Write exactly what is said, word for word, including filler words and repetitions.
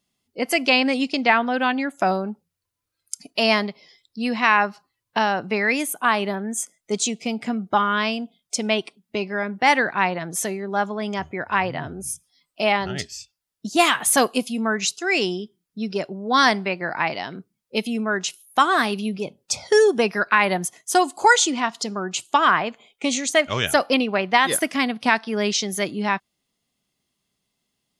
It's a game that you can download on your phone, and you have uh, various items that you can combine to make bigger and better items. So you're leveling up your items. And nice. Yeah, so if you merge three, you get one bigger item. If you merge five, you get two bigger items. So of course you have to merge five because you're saving. Oh, yeah. So anyway, that's yeah. the kind of calculations that you have.